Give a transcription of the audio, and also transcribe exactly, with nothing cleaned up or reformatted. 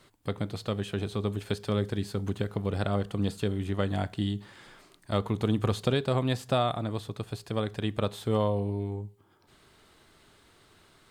Pak mi to z toho vyšlo, že jsou to buď festivaly, které se buď jako odehrávají v tom městě, využívají nějaký kulturní prostory toho města, anebo jsou to festivaly, které pracují